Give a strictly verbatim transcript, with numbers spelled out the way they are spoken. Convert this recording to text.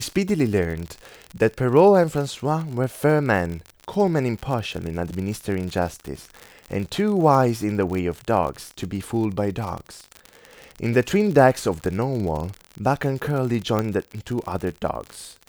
speedily learned that Perrault and Francois were fair men, calm and impartial in administering justice, and too wise in the way of dogs to be fooled by dogs. In the twin decks of the Narwhal, Buck and Curly joined the two other dogs,